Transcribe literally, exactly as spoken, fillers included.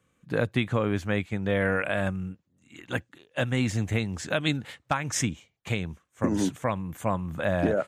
that Decoy was making there, um, like amazing things. I mean, Banksy came from mm-hmm. from from uh, yeah.